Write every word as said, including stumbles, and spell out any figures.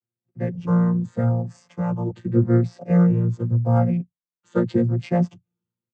that germ cells travel to diverse areas of the body, such as the chest,